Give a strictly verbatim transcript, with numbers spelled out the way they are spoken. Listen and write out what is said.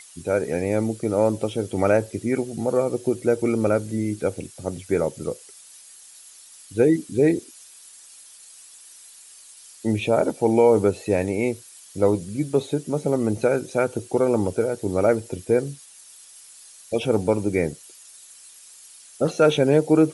انت عارف يعني هي ممكن اه انتشرت وملاعب كتير، ومرة واحدة كل- تلاقي كل الملاعب دي اتقفلت محدش بيلعب دلوقتي. زي زي مش عارف والله، بس يعني ايه، لو جيت بصيت مثلا من ساعة ساعة الكرة لما طلعت والملاعب الترتان انتشرت برضه جامد، بس عشان هي كرة